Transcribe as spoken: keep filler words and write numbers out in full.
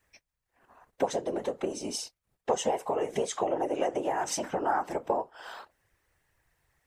Πώς αντιμετωπίζεις, πόσο εύκολο ή δύσκολο είναι δηλαδή για έναν σύγχρονο άνθρωπο